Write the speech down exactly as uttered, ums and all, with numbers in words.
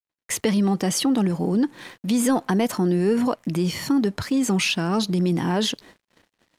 Expérimentation dans le Rhône, visant à mettre en œuvre des fins de prise en charge des ménages